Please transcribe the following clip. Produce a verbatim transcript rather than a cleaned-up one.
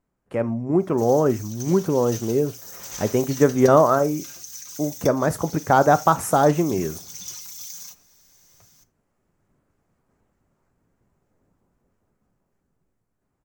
que é muito longe, muito longe mesmo. Aí tem que ir de avião, aí o que é mais complicado é a passagem mesmo.